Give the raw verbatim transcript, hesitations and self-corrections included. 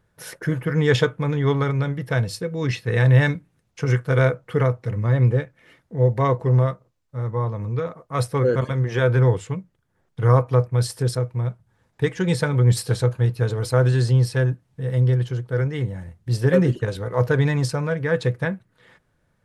kültürünü yaşatmanın yollarından bir tanesi de bu işte. Yani hem çocuklara tur attırma hem de o bağ kurma e, bağlamında Evet. hastalıklarla mücadele olsun. Rahatlatma, stres atma. Pek çok insanın bugün stres atma ihtiyacı var. Sadece zihinsel e, engelli çocukların değil yani. Bizlerin de Tabii ki. ihtiyacı var. Ata binen insanlar gerçekten